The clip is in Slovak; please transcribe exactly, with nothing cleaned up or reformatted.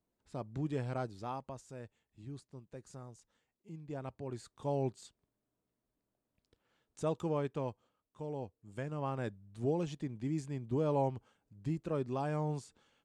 sa bude hrať v zápase Houston Texans Indianapolis Colts. Celkovo je to kolo venované dôležitým divíznym duelom Detroit Lions